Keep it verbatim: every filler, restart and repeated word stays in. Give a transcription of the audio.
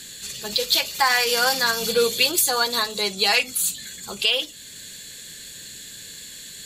Mag-check tayo ng grouping sa one hundred yards. Okay?